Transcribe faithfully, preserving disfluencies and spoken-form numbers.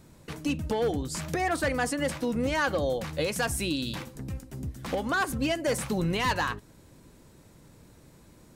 T-Pose, pero su animación es tuneado. Es así. O más bien destuneada.